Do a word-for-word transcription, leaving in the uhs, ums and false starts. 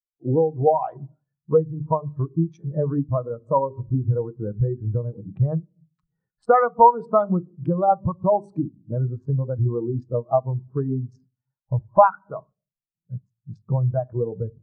worldwide, raising funds for each and every private Hatzalah, so please head over to their page and donate when you can. Startup bonus time with Gilad Potolsky. That is a single that he released of Avram Fried's Hafachta. That's just going back a little bit.